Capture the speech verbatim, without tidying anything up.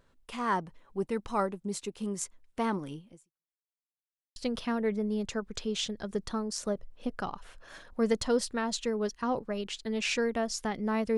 cab with their part of Mister King's family as encountered in the interpretation of the tongue slip hiccough, where the Toastmaster was outraged and assured us that neither